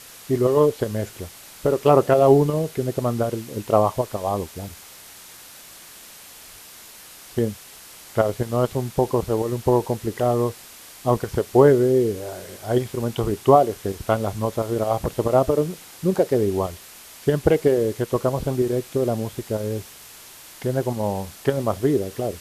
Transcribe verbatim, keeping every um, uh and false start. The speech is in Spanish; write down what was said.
y luego se mezcla. Pero claro, cada uno tiene que mandar el, el trabajo acabado, claro. Sí, claro, si no es un poco, se vuelve un poco complicado, aunque se puede, eh, hay instrumentos virtuales que están las notas grabadas por separado, pero nunca queda igual. Siempre que, que tocamos en directo la música es, tiene como, tiene más vida, claro.